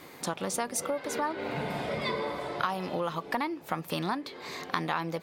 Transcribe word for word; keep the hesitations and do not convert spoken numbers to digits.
Toddler Circus Group as well. I'm Ulla Hokkanen from Finland, and I'm the